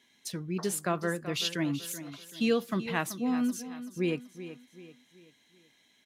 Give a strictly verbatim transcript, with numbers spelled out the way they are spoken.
to rediscover their strengths, heal from past wounds, re-